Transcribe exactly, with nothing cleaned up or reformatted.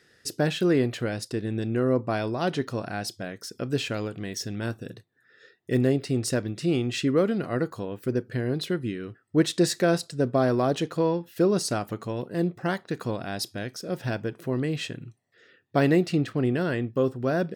especially interested in the neurobiological aspects of the Charlotte Mason method. In nineteen seventeen, she wrote an article for the Parents' Review which discussed the biological, philosophical, and practical aspects of habit formation. By nineteen twenty-nine, both Webb